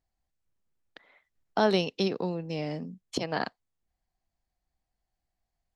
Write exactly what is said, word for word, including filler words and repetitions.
二零一五年，天哪，